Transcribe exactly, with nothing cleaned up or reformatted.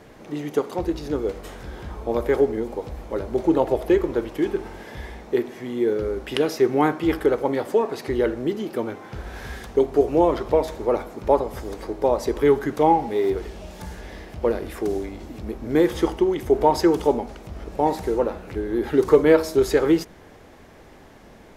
dix-huit heures trente et dix-neuf heures. On va faire au mieux, quoi. Voilà, beaucoup d'emportés comme d'habitude. Et puis, euh, puis là, c'est moins pire que la première fois parce qu'il y a le midi quand même. Donc pour moi, je pense que voilà, faut pas, faut, faut pas, c'est préoccupant, mais voilà, il faut, mais, mais surtout, il faut penser autrement. Je pense que voilà, le, le commerce, le service.